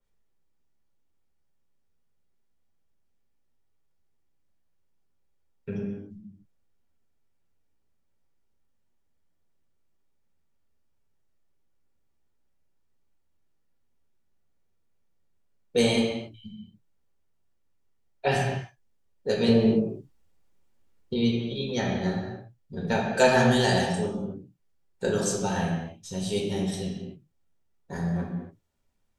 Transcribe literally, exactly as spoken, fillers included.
อืมเป็นแต่เป็นชีวิตที่ยิ่งใหญ่นะเหมือนกับก็ทำให้หลายๆคนสะดวกสบายใช้ชีวิตง่ายขึ้นอ่า